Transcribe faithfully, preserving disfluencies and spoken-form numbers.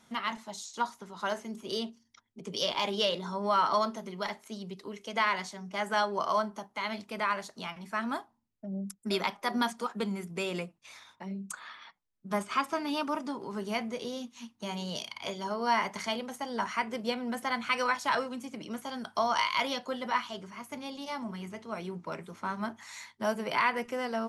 أنا عارفة الشخص فخلاص أنتِ إيه، بتبقي قارياه، اللي هو آه أنت دلوقتي بتقول كده علشان كذا، وآه أنت بتعمل كده علشان يعني فاهمة؟ إمم، بيبقى كتاب مفتوح بالنسبة لِك. أيوه. بس حاسة إن هي برضه بجد إيه، يعني اللي هو تخيلي مثلًا لو حد بيعمل مثلًا حاجة وحشة أوي وأنتِ تبقي مثلًا آه قارية كل بقى حاجة، فحاسة إن هي ليها مميزات وعيوب برضه فاهمة؟ اللي هو تبقي قاعدة كده اللي هو